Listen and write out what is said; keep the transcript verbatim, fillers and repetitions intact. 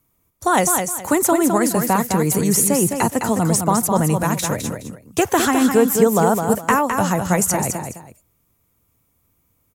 Plus, Plus Quince only Quince works with factories that use safe, ethical, and responsible manufacturing. Get the high-end goods you'll love without the high price tag.